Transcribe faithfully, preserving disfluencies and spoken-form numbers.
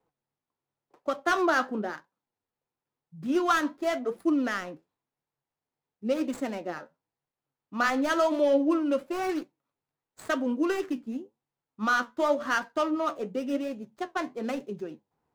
ko Tambacounda diwan keddo funnaange leydi Sénégal ma nyalomo wulno feewi sabu nguloy kiki ma tow ha tolno e degereji capanɗe nayi e joyi